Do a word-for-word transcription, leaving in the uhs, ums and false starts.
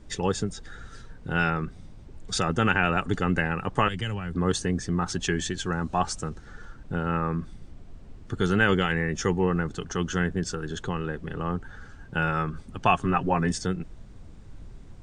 license. Um, so I don't know how that would have gone down. I'll probably get away with most things in Massachusetts around Boston, um, because I never got in any trouble. I never took drugs or anything, so they just kind of left me alone. Um, apart from that one incident